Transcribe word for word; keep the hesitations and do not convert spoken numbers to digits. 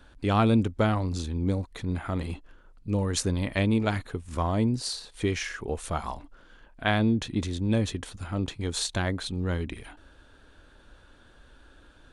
The island abounds in milk and honey, nor is there any lack of vines, fish, or fowl, and it is noted for the hunting of stags and roe deer.